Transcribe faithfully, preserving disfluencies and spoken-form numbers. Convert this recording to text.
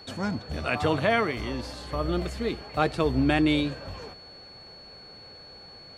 Friend. Yeah, I told Harry is father number three. I told many